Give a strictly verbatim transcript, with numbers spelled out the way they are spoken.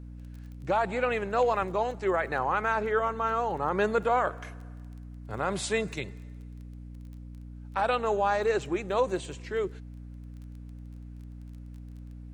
God, you don't even know what I'm going through right now. I'm out here on my own. I'm in the dark, and I'm sinking. I don't know why it is. We know this is true.